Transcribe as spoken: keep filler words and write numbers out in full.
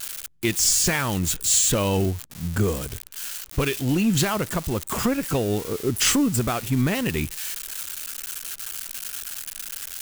It sounds so good, but it leaves out a couple of critical uh, truths about humanity.